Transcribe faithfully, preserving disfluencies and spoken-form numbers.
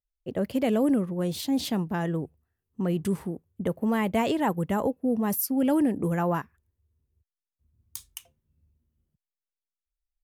mai ɗauke da launin ruwan shanshan balo mai duhu da kuma da'ira guda uku masu launin ɗorawa.